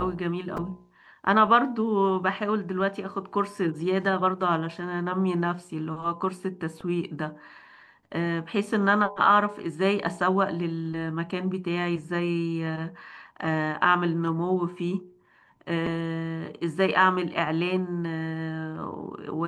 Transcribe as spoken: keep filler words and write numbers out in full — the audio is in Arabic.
أوي، جميل أوي. أنا برضه باحاول دلوقتي آخُد كورس زيادة برضه علشان أنمّي نَفْسي، اللي هو كورس التسويق ده، آآ بحيث إن أنا أعرف إزاي أسوّق للمكان بتاعي، إزاي آآ أعمل نمو فيه، آآ إزاي أعمل إعلان آه، و